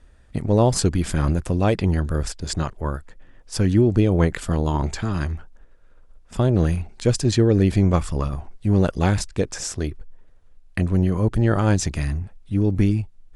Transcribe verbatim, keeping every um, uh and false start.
It will also be found that the light in your berths does not work, so you will be awake for a long time. Finally, just as you are leaving Buffalo, you will at last get to sleep, and when you open your eyes again, you will be